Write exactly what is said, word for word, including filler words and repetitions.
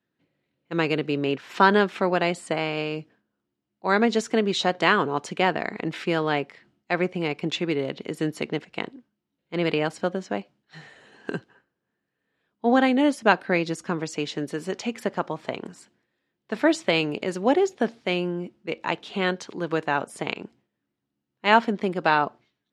Am I going to be made fun of for what I say? Or am I just going to be shut down altogether and feel like everything I contributed is insignificant? Anybody else feel this way? Well, what I noticed about courageous conversations is it takes a couple things. The first thing is, what is the thing that I can't live without saying? I often think about